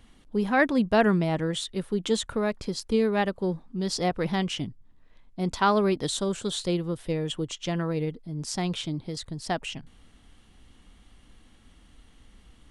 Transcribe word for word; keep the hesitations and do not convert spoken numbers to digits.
We hardly better matters if we just correct his theoretical misapprehension and tolerate the social state of affairs which generated and sanctioned his conception.